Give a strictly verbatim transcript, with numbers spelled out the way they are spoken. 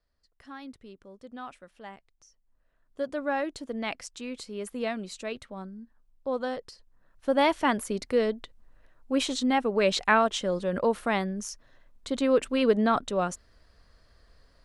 Kind people did not reflect that the road to the next duty is the only straight one, or that, for their fancied good, we should never wish our children or friends to do what we would not do ourselves.